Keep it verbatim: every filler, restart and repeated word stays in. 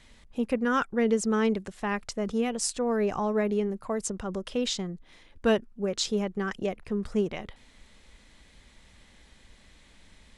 He could not rid his mind of the fact that he had a story already in the course of publication, but which he had not yet completed.